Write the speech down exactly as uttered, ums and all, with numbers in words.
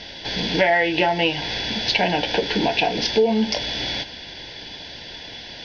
Very yummy. Let's try not to put too much on the spoon.